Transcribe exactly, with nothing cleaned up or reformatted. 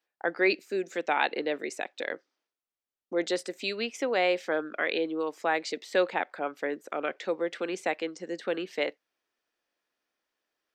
are great food for thought in every sector. We're just a few weeks away from our annual flagship SOCAP conference on October twenty-second to the twenty-fifth.